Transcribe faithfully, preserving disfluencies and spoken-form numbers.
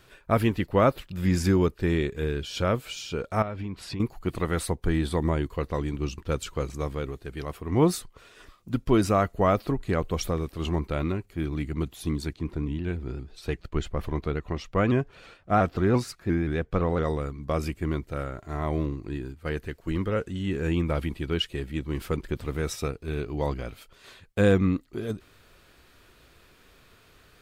A vinte e quatro, de Viseu até uh, Chaves. A A vinte e cinco, que atravessa o país ao meio, corta ali em duas metades, quase de Aveiro até Vila Formoso. Depois a A quatro, que é a autoestrada transmontana, que liga Matosinhos a Quintanilha, segue depois para a fronteira com a Espanha. A A treze, que é paralela basicamente à A um e vai até Coimbra. E ainda a A vinte e dois, que é a Via do Infante, que atravessa uh, o Algarve. Um,